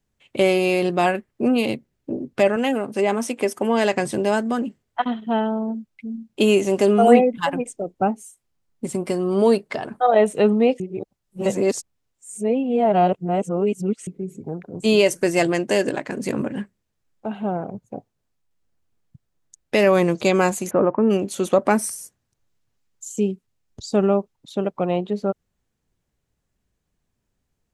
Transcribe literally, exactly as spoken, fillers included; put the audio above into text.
El bar eh, Perro Negro, se llama así, que es como de la canción de Bad Bunny. Ajá. Y dicen que es No muy he ido con caro. mis papás. Dicen que es muy caro. No, es, es muy exigente. Así es. Sí, ahora la verdad, eso es muy difícil, Y entonces. especialmente desde la canción, ¿verdad? Ajá, o sea, Pero bueno, ¿qué más? Y solo con sus papás. sí, solo, solo con ellos.